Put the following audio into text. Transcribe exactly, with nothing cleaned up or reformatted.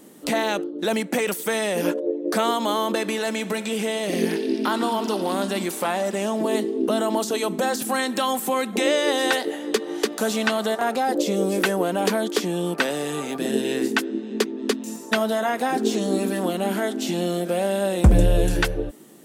Cab, let me pay the fare. Come on, baby, let me bring you here. I know I'm the one that you're fighting with, but I'm also your best friend, don't forget. Cause you know that I got you even when I hurt you, baby. Know that I got you even when I hurt you, baby.